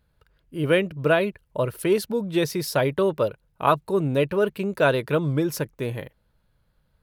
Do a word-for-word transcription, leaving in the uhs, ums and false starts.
Eventbrite और Facebook जैसी साइटों पर आपको नेटवर्किंग कार्यक्रम मिल सकते हैं।